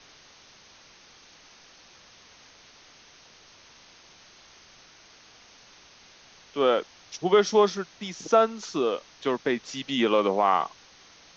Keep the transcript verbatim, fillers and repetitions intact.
对，除非说是第三次就是被击毙了的话。